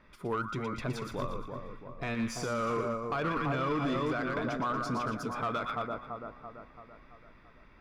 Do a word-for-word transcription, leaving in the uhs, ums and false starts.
for doing TensorFlow. And so I don't know the exact benchmarks in terms of how that